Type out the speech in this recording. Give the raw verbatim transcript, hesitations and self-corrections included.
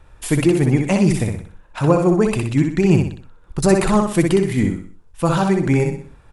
forgiven you anything, however wicked you'd been. But I can't forgive you for having been